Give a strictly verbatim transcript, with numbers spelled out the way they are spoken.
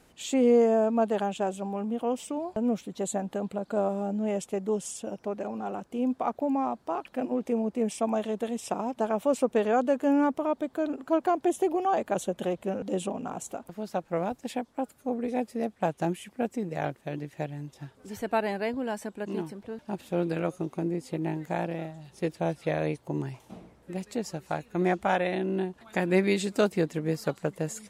și mă deranjează mult mirosul. Nu știu ce se întâmplă, că nu este dus totdeauna la timp. Acum, parcă în ultimul timp s-a mai redresat, dar a fost o perioadă când aproape că călcam peste gunoaie ca să trec de zona asta. A fost aprobată și aprobată cu obligație de plată. Am și plătit de altfel diferența. Vi se pare în regulă să plătiți nu, în plus? Absolut deloc, în condițiile în care situația e cum e. De ce să fac? Că mi-apare în cadevie și tot eu trebuie să o plătesc.